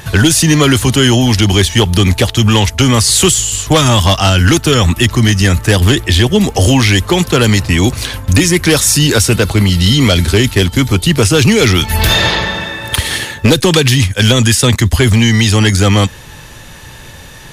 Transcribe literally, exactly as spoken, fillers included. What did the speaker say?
Le cinéma Le Fauteuil Rouge de Bressuire donne carte blanche demain ce soir à l'auteur et comédien tervé Jérôme Roger. Quant à la météo, des éclaircies à cet après-midi malgré quelques petits passages nuageux. Nathan Badji, l'un des cinq prévenus mis en examen